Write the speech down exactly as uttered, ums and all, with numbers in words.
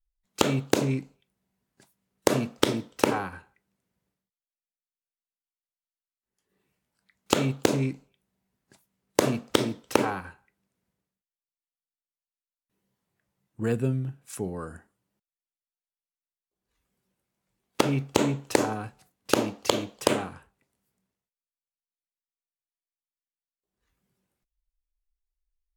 Ti-ti, ti-ti-ta. Ti-ti, ti-ti-ta. Rhythm four. Ti-ti-ta, ti-ti-ta.